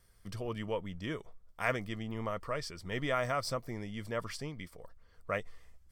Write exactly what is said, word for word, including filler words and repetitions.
told you what we do. I haven't given you my prices. Maybe I have something that you've never seen before, right?